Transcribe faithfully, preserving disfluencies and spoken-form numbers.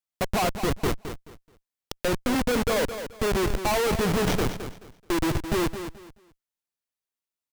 apostasy. And even though it is our decision, it is still